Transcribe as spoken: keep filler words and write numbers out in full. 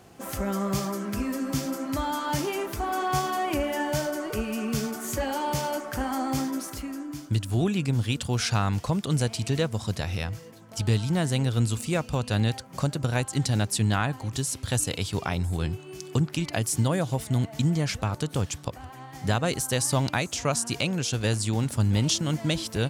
From you my fire it succumbs to. Mit wohligem Retro-Charme kommt unser Titel der Woche daher. Die Berliner Sängerin Sophia Porta-Net konnte bereits international gutes Presseecho einholen und gilt als neue Hoffnung in der Sparte Deutschpop. Dabei ist der Song I Trust die englische Version von Menschen und Mächte